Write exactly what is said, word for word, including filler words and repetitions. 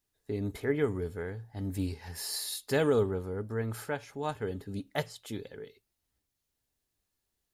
The Imperial River and the Estero River bring fresh water into the estuary.